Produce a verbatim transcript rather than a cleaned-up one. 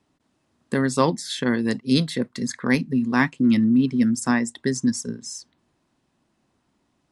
The results show that Egypt is greatly lacking in medium-sized businesses.